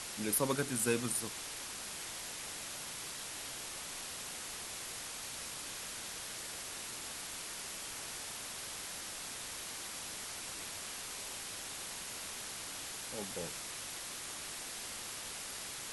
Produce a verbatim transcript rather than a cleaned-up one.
الاصابه جت ازاي بالظبط؟ اوبا.